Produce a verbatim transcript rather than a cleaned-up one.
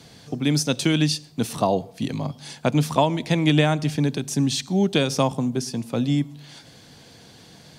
Problem ist natürlich eine Frau, wie immer. Er hat eine Frau kennengelernt, die findet er ziemlich gut, der ist auch ein bisschen verliebt.